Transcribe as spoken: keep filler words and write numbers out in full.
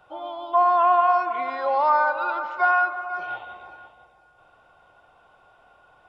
الله والفتح